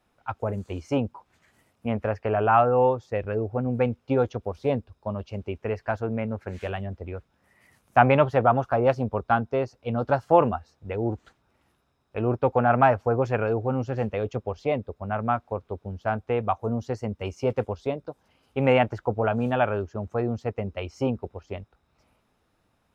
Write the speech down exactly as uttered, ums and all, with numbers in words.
a cuarenta y cinco, mientras que el al lado se redujo en un veintiocho por ciento, con ochenta y tres casos menos frente al año anterior. También observamos caídas importantes en otras formas de hurto. El hurto con arma de fuego se redujo en un sesenta y ocho por ciento, con arma cortopunzante bajó en un sesenta y siete por ciento y mediante escopolamina la reducción fue de un setenta y cinco por ciento.